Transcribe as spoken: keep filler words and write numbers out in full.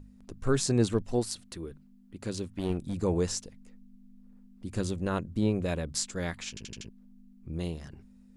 the person is repulsive to it because of being egoistic, because of not being that abstraction. Man.